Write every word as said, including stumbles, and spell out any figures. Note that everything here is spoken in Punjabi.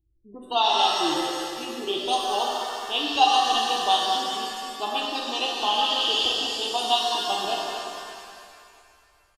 ਗੁਰਦਾਰਾ ਸੀ ਕਿ ਹਮੇਸ਼ਾ ਤੋਂ ਕਈ ਕਾਰਜ ਕਰਨ ਦੇ ਬਾਵਜੂਦ ਵੀ ਸਮੇਂ ਸਿਰ ਮੇਰੇ ਪਾਣੀ ਦੇ ਖੇਤਰ ਦੀ ਸੇਵਾ ਨਾਲ ਸੰਬੰਧਿਤ